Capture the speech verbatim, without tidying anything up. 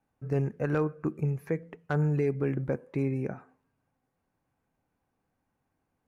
Then allowed to infect unlabeled bacteria.